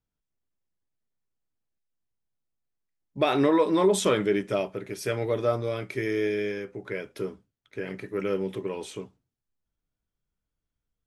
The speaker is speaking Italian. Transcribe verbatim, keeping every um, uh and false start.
Ma non lo, non lo so in verità, perché stiamo guardando anche Phuket, che anche quello è molto grosso.